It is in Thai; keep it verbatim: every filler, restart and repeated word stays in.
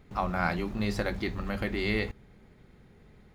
เอาหน่ายุคนี้เศรษฐกิจมันไม่ค่อยดี